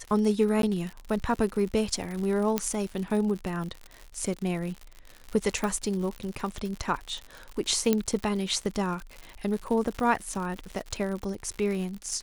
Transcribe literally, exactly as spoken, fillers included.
on the Urania, when Papa grew better and we were all safe and homeward bound," said Mary, with a trusting look and comforting touch which seemed to banish the dark and recall the bright side of that terrible experience.